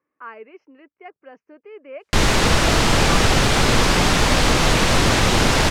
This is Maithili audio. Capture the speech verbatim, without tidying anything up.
आयरिश नृत्यक प्रस्तुति देख